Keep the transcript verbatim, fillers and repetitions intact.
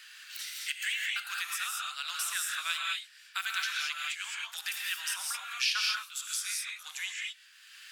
Et puis, à côté de ça, on a lancé un travail avec la Chambre d'agriculture pour définir ensemble une charte de ce que c'est un produit